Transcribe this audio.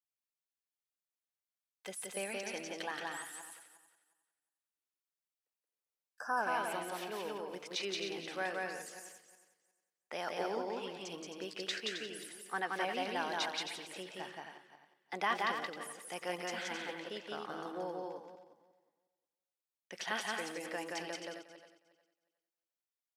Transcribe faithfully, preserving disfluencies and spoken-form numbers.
The spirit in the glass. Cara is on the floor with Julie and Rose. They are all painting big trees on a very large piece of paper, and afterwards they're going to hang the paper on the wall. The classroom is going to look